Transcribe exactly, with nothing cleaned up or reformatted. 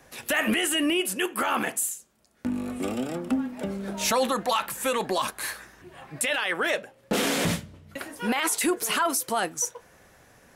That mizzen needs new grommets. Shoulder block, fiddle block. Dead-eye rib. Mast hoops, house plugs.